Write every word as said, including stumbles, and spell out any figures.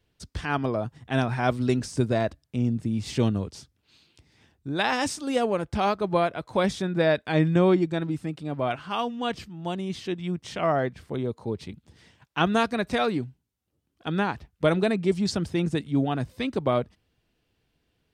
Pamela, and I'll have links to that in the show notes. Lastly, I want to talk about a question that I know you're going to be thinking about. How much money should you charge for your coaching? I'm not going to tell you. I'm not. But I'm going to give you some things that you want to think about